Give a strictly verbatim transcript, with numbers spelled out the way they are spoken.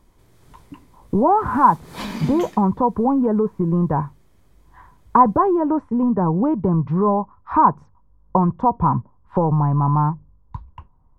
One hat dey on top one yellow cylinder. I buy yellow cylinder wey dem draw heart on top am for my mama.